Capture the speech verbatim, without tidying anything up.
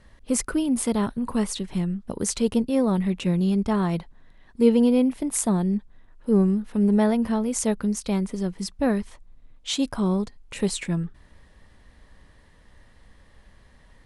His queen set out in quest of him, but was taken ill on her journey and died, leaving an infant son, whom, from the melancholy circumstances of his birth, she called Tristram.